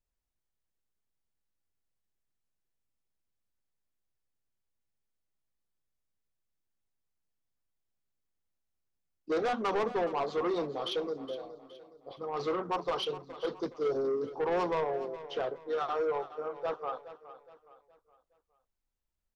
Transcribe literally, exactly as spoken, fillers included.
لان احنا برضه معذورين عشان ال... احنا معذورين برضه عشان حته آه، الكورونا ومش عارف ايه، ايوه والكلام ده.